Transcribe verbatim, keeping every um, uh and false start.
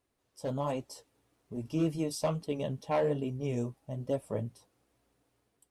Tonight, we give you something entirely new and different.